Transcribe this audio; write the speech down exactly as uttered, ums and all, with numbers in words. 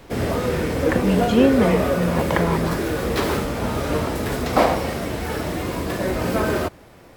Комедийная мелодрама.